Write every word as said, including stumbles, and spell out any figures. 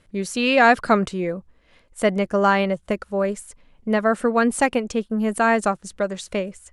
You see, I've come to you," said Nikolai in a thick voice, never for one second taking his eyes off his brother's face.